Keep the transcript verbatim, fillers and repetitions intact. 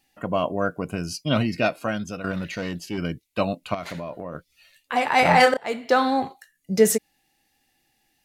about work with his, you know, he's got friends that are in the trades too. They don't talk about work. I, I, um, I, I don't disagree.